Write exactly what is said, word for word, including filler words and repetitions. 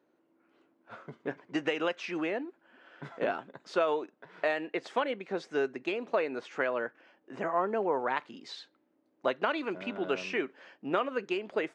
Did they let you in? Yeah. So, and it's funny because the, the gameplay in this trailer, there are no Iraqis. Like, not even people um, to shoot. None of the gameplay